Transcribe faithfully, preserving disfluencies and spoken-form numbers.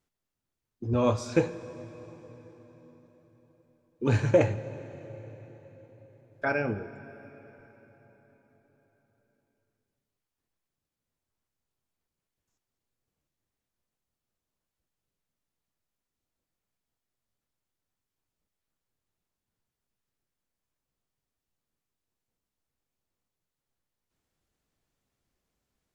Nossa. Caramba.